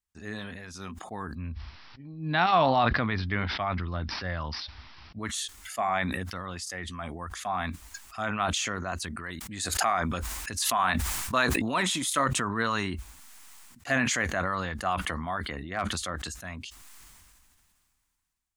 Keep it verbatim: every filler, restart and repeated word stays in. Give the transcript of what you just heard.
is important. Now a lot of companies are doing founder-led sales, which, fine, at the early stage might work fine. I'm not sure that's a great use of time, but it's fine. But once you start to really penetrate that early adopter market, you have to start to think,